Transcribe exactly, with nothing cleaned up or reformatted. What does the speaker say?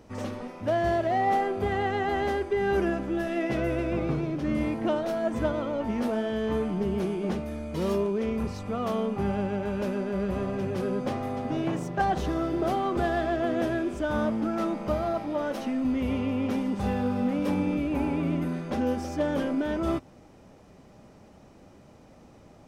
that ended beautifully because of you and me growing stronger. These special moments are proof of what you mean to me, the sentimental